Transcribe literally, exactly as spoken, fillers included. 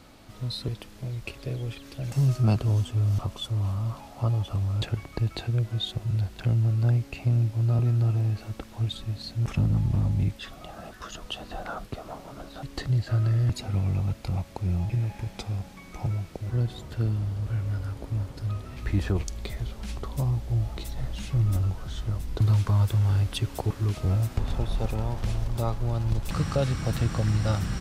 콘서트에 조금 기대고 싶다는 힘듦에도 오줌 박수와 환호성을 절대 찾아볼 수 없는 젊은 나이킹 문화 우리나라에서도 볼 수 있음. 불안한 마음이 식량의 부족 최대한 함께 먹으면서 이트니산에 자러 올라갔다 왔고요. 이것부터 퍼먹고 레스트 얼마나 고맙던지 비숍 계속 토하고 기댈 수 있는 곳이요. 등당방아도 많이 찍고 부르고 설사를 하고 낙오한 끝까지 버틸 겁니다.